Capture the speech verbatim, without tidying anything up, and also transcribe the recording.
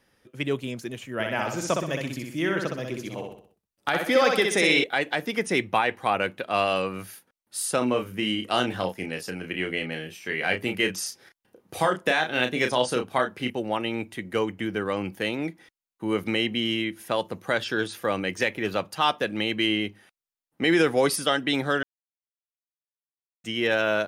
video games industry right, right now? Is this something that gives you fear or something that gives you hope? I feel like it's a, I, I think it's a byproduct of some of the unhealthiness in the video game industry. I think it's part that, and I think it's also part people wanting to go do their own thing, who have maybe felt the pressures from executives up top that maybe, maybe their voices aren't being heard. Idea